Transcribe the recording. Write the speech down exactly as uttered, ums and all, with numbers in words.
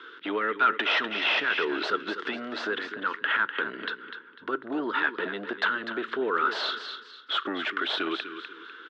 You are about to show me shadows of the things that have not happened, but will happen in the time before us, Scrooge pursued.